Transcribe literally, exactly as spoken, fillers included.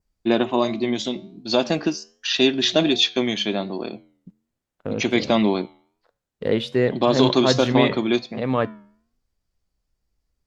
Lere falan gidemiyorsun. Zaten kız şehir dışına bile çıkamıyor şeyden dolayı. Evet ya. Köpekten dolayı. Ya işte Bazı hem otobüsler falan hacmi kabul etmiyor. hem